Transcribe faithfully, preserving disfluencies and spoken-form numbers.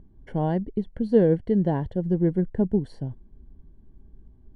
Tribe is preserved in that of the river Kabusa.